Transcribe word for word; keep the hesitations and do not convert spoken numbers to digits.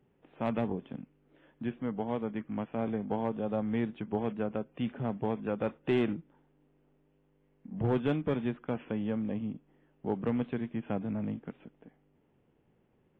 सादा भोजन जिसमें बहुत अधिक मसाले, बहुत ज्यादा मिर्च, बहुत ज्यादा तीखा, बहुत ज्यादा तेल, भोजन पर जिसका संयम नहीं, वो ब्रह्मचर्य की साधना नहीं कर सकते।